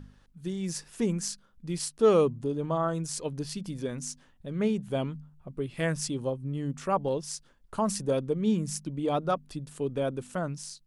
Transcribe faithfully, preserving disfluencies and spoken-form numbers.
These things disturbed the minds of the citizens and made them, apprehensive of new troubles, consider the means to be adopted for their defense.